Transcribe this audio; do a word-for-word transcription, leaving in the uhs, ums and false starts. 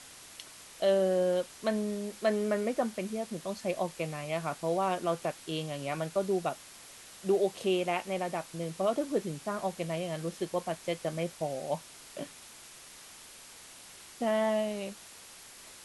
เออมันมันมันไม่จำเป็นที่จะถึงต้องใช้ออร์แกไนซ์อะค่ะเพราะว่าเราจัดเองอย่างเงี้ยมันก็ดูแบบดูโอเคแล้วในระดับหนึ่งเพราะว่าถ้าเผื่อถึงจ้างออร์แกไนซ์อย่างนั้นรู้สึกว่าบัดเจ็ตจะไม่พอใช่